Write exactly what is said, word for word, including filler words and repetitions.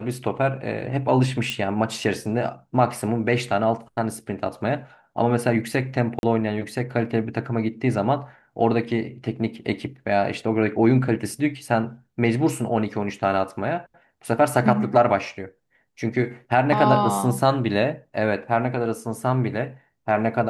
bir stoper e, hep alışmış yani maç içerisinde maksimum beş tane altı tane sprint atmaya. Ama mesela yüksek tempolu oynayan, yüksek kaliteli bir takıma gittiği zaman oradaki teknik ekip veya işte oradaki oyun kalitesi diyor ki sen mecbursun on iki on üç tane atmaya. Bu sefer Hı hı. sakatlıklar başlıyor. Çünkü her ne kadar Aa. ısınsan bile, evet her ne kadar ısınsan bile, her ne kadar